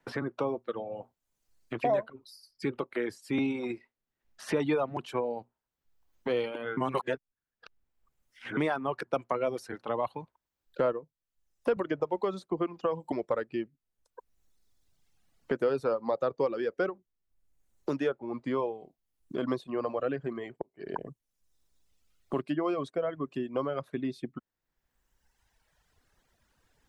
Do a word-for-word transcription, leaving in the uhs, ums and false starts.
y todo, pero en fin y al cabo siento que sí, sí ayuda mucho eh, lo que mía, ¿no? Que tan pagado es el trabajo. Claro. Sí, porque tampoco vas a escoger un trabajo como para que, que te vayas a matar toda la vida. Pero un día con un tío, él me enseñó una moraleja y me dijo que porque yo voy a buscar algo que no me haga feliz.